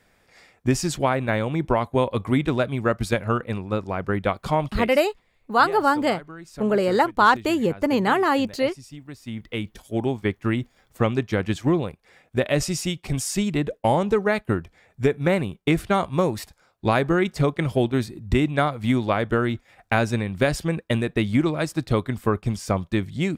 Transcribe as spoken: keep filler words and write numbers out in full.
This is why Naomi Brockwell agreed to let me represent her in the library dot com case. அடடே வாங்க வாங்க உங்களை எல்லாம் பார்த்தே எத்தனை நாள் ஆயிற்று. The S E C received a total victory from the judge's ruling. The S E C conceded on the record that many, if not most, library token holders did not view LBRY as an investment and that they utilized the token for consumptive use.